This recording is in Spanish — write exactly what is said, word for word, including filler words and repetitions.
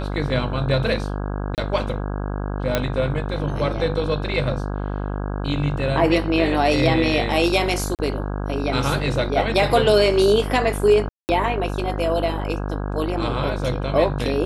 que se aman de a tres, de a cuatro. O sea, literalmente son cuartetos o tríadas. Y literalmente... Ay, Dios mío, no, ahí, eh... ya, me, ahí ya me supero. Ahí ya, Ajá, me exactamente. Ya, ya con lo de mi hija me fui ya, imagínate ahora esto poliamor. Ajá, exactamente. Okay.